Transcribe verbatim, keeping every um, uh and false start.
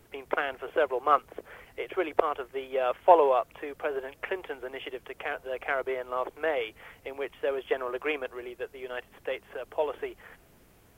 been planned for several months. It's really part of the uh, follow-up to President Clinton's initiative to Car- the Caribbean last May, in which there was general agreement, really, that the United States uh, policy